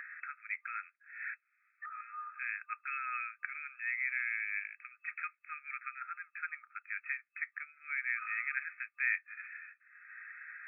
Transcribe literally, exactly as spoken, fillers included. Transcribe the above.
그러다 보니까 그 네, 어떤 그런 얘기를 좀 직접적으로 저는 하는 편인 것 같아요. 제, 제 근무에 대해서 얘기를 했을 때